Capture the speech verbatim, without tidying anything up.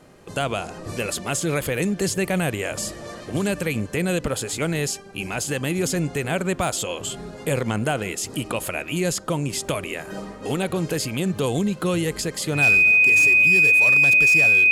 Octava, de las más referentes de Canarias. Una treintena de procesiones y más de medio centenar de pasos, hermandades y cofradías con historia. Un acontecimiento único y excepcional que se vive de forma especial